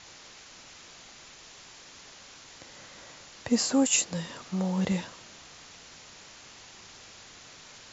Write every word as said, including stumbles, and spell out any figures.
песочное море